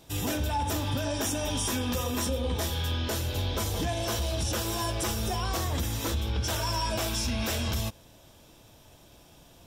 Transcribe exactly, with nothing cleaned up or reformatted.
with lots of places to run to. Yeah, she like to die, die and cheat.